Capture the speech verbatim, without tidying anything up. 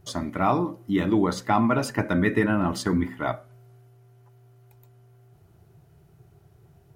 central hi ha dues cambres que també tenen el seu mihrab.